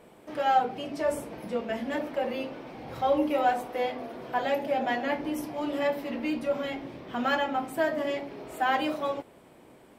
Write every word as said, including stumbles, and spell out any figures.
teachers जो मेहनत कर रही कौम के वास्ते, हालांकि माइनॉरिटी स्कूल है फिर भी जो है हमारा मकसद है सारी कौम